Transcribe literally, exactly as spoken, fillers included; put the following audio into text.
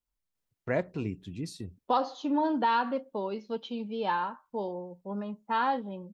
Preply, tu disse? Posso te mandar depois, vou te enviar por, por mensagem